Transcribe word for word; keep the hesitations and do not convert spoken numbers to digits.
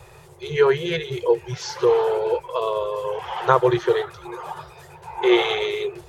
Io ieri ho visto, uhm, Napoli-Fiorentina e